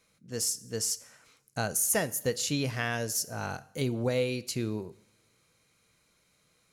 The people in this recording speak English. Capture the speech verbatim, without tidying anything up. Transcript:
this this uh, sense that she has uh, a way to